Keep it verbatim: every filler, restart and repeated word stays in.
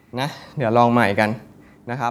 นะเดี๋ยวลองใหม่กันนะครับ